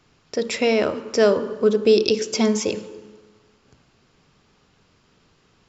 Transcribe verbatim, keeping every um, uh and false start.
The trail, though, would be extensive.